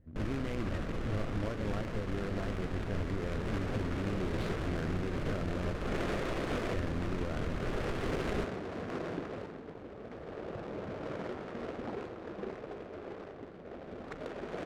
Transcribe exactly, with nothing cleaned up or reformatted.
You name it, well, more than likely your language is going to be a inconvenience if you're new to America and you, uh,